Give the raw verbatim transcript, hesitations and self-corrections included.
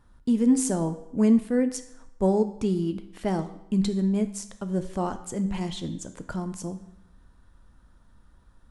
Even so, Winford's bold deed fell into the midst of the thoughts and passions of the council.